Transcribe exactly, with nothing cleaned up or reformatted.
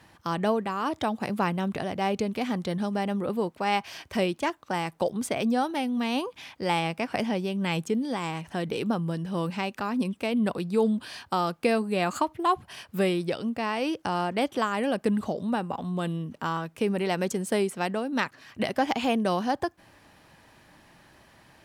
ở đâu đó trong khoảng vài năm trở lại đây, trên cái hành trình hơn ba năm rưỡi vừa qua, thì chắc là cũng sẽ nhớ mang máng là cái khoảng thời gian này chính là thời điểm mà mình thường hay có những cái nội dung uh, kêu gào khóc lóc vì những cái uh, deadline rất là kinh khủng mà bọn mình uh, khi mà đi làm agency phải đối mặt để có thể handle hết tất